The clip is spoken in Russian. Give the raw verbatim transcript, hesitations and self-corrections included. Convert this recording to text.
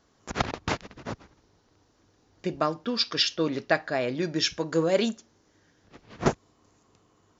ты болтушка что ли такая любишь поговорить